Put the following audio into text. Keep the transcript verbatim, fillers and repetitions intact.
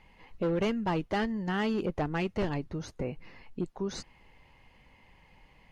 Euren baitan nahi eta maite gaituzte, ikusi